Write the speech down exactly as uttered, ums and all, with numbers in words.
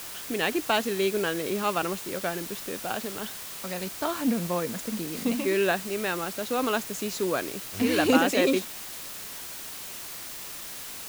minäkin pääsin liikunnan, niin ihan varmasti jokainen pystyy pääsemään. Okei, eli tahdon voimasta kiinni. Kyllä, nimenomaan sitä suomalaista sisua, niin sillä pääsee pit-